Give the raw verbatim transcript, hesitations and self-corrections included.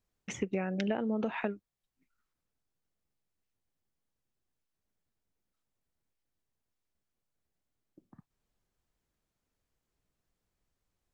كسب يعني، لا الموضوع حلو.